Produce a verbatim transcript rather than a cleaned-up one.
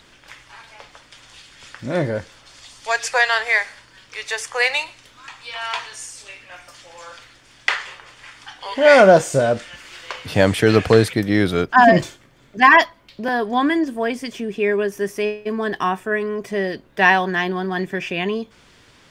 Okay. What's going on here? You just cleaning? Yeah, just sweeping up the floor. Okay. Yeah, that's sad. Yeah, I'm sure the place could use it. Uh, that the woman's voice that you hear was the same one offering to dial nine one one for Shani?